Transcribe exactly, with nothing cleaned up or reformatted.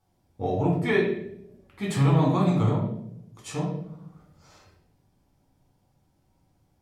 어, 그럼 꽤, 꽤 저렴한 거 아닌가요? 그쵸?